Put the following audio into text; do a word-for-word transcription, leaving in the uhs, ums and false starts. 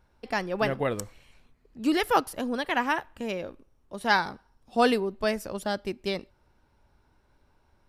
caño. Bueno, de acuerdo. Julia Fox es una caraja que, o sea, Hollywood, pues, o sea, tiene...